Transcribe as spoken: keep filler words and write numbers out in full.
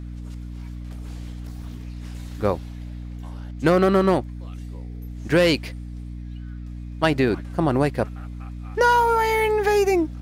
Go. No, no, no, no. Drake. My dude, come on, wake up. No, we're invading.